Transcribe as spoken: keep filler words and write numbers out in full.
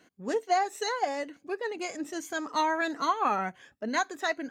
with that said, we're going to get into some R and R, but not the type of